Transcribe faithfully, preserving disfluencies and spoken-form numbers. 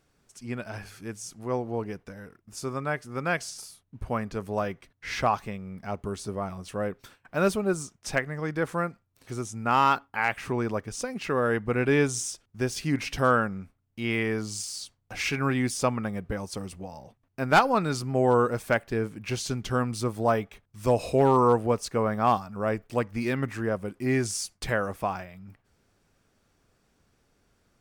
you know, it's we'll we'll get there. So the next the next point of like shocking outbursts of violence, right? And this one is technically different because it's not actually like a sanctuary, but it is this huge turn is Shinryu summoning at Baelsar's wall. And that one is more effective just in terms of like the horror of what's going on, right? Like the imagery of it is terrifying.